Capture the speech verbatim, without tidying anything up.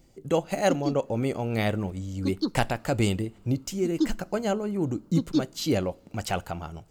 doher mondo omi ong'erno ywe kata ka bende nitiere kaka onyalo yudo ip machielo machal kamano.